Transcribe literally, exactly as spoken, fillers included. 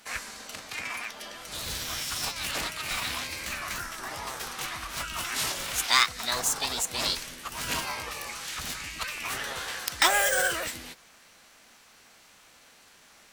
Stop, no spinny spinny.